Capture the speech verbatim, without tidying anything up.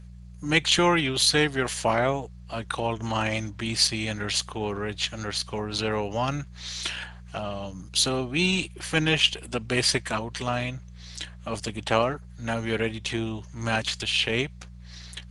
Make sure you save your file. I called mine bc underscore rich underscore zero one. Um, so we finished the basic outline of the guitar. Now we are ready to match the shape.